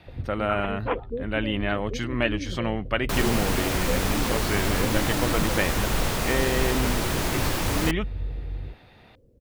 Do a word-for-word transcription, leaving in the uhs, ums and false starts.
la, la linea, o ci, meglio ci sono parecchi rumori, non so se da che cosa dipenda. E, negli ultimi